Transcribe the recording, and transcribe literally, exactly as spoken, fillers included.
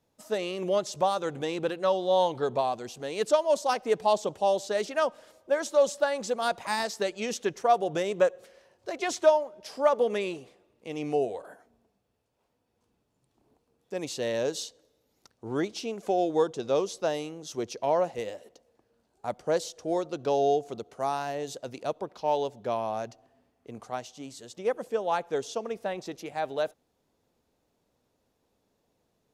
Thing once bothered me, but it no longer bothers me. It's almost like the Apostle Paul says, you know, there's those things in my past that used to trouble me, but they just don't trouble me anymore. Then he says, reaching forward to those things which are ahead, I press toward the goal for the prize of the upward call of God in Christ Jesus. Do you ever feel like there's so many things that you have left?